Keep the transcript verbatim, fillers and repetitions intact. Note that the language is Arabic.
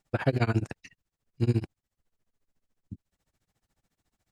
بحاجة عندك. مم.